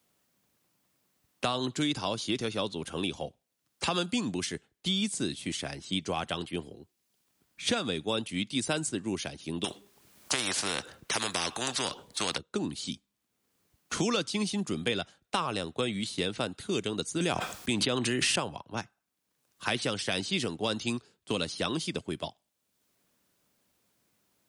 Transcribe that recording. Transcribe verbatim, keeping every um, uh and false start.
当追逃协调小组成立后，他们并不是第一次去陕西抓张军红。汕尾公安局第三次入陕行动，这一次他们把工作做得更细。除了精心准备了大量关于嫌犯特征的资料并将之上网外，还向陕西省公安厅做了详细的汇报。